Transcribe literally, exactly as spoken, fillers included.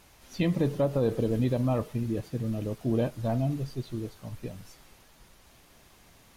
Siempre trata de prevenir a Murphy de hacer una locura, ganándose su desconfianza.